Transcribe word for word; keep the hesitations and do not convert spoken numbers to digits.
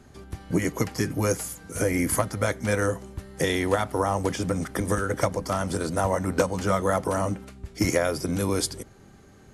We equipped it with a front-to-back mirror, a wraparound which has been converted a couple times. It is now our new double jog wraparound. He has the newest